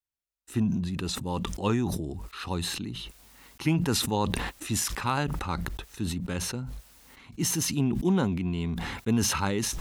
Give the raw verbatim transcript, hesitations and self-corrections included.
Finden Sie das Wort Euro scheußlich? Klingt das Wort Fiskalpakt für Sie besser? Ist es Ihnen unangenehm, wenn es heißt,